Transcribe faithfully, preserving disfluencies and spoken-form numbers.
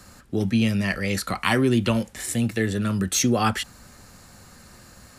will be in that race car. I really don't think there's a number two option.